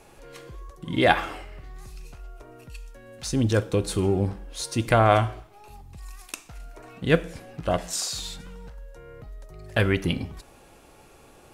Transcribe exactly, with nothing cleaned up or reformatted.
Ja. Musím jít jak to, co sticka. Yep, that's everything.